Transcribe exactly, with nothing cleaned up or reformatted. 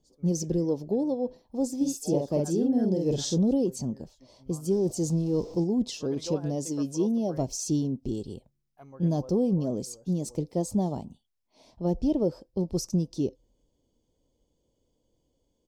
Не взбрело в голову возвести Академию на вершину рейтингов, сделать из нее лучшее учебное заведение во всей империи. На то имелось несколько оснований. Во-первых, выпускники